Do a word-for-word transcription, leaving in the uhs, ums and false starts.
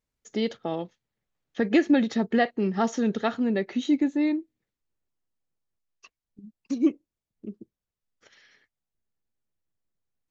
L S D drauf. Vergiss mal die Tabletten. Hast du den Drachen in der Küche gesehen?